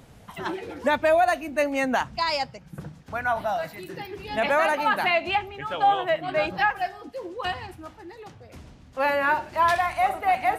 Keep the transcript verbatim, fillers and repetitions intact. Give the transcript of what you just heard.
Me apego a la quinta enmienda. Cállate. Bueno, abogado, me apego a la quinta. Hace diez minutos de distancia. No pregunte un juez, no Penélope. Bueno, ahora este,